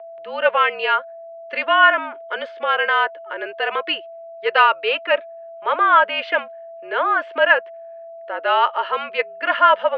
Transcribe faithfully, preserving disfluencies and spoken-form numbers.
दूरवाण्या त्रिवारम् अनुस्मारणात् अनन्तरमपि यदा बेकर् मम आदेशं न अस्मरत् तदा अहं व्यग्रः अभवम्।